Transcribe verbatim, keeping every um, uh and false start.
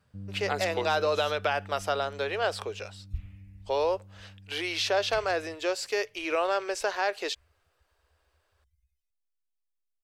که انقدر آدم بد مثلا داریم از کجاست؟ خب ریشش هم از اینجاست که ایران هم مثل هر کشور